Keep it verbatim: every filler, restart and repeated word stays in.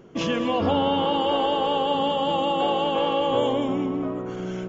Je me rends